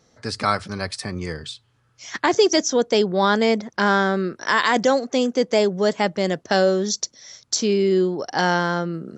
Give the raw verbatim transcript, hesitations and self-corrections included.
this guy for the next ten years. I think that's what they wanted. Um, I, I don't think that they would have been opposed to um,